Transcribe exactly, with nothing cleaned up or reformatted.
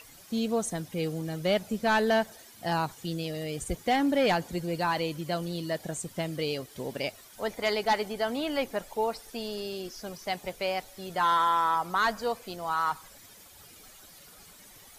sempre un vertical a fine settembre e altre due gare di downhill tra settembre e ottobre. Oltre alle gare di downhill i percorsi sono sempre aperti da maggio fino a